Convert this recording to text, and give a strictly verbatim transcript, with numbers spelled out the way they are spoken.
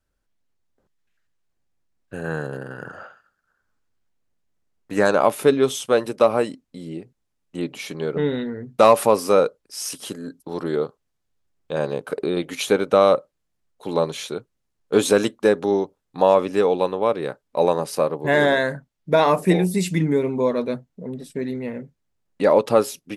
He. Yani Aphelios bence daha iyi diye düşünüyorum. Hmm. Daha fazla skill vuruyor. Yani e, güçleri daha kullanışlı. Özellikle bu mavili olanı var ya, alan hasarı He. vuruyor. Ben O Aphelios'u hiç bilmiyorum bu arada. Onu da söyleyeyim yani. ya o tarz bir